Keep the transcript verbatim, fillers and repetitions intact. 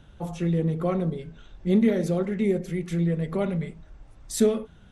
trillion economy. India is already a three trillion economy. So